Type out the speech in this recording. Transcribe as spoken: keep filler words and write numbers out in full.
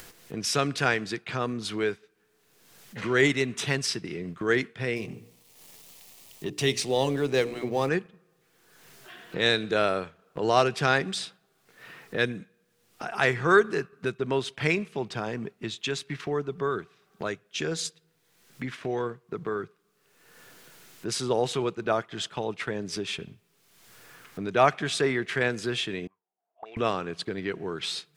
And sometimes it comes with great intensity and great pain. It takes longer than we wanted, and uh, a lot of times. And I heard that, that the most painful time is just before the birth, like just before the birth. This is also what the doctors call transition. When the doctors say you're transitioning, hold on, it's going to get worse.